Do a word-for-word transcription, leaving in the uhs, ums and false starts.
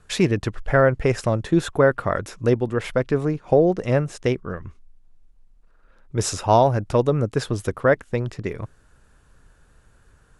Proceeded to prepare and paste on two square cards, labeled respectively Hold and Stateroom. Missus Hall had told them that this was the correct thing to do.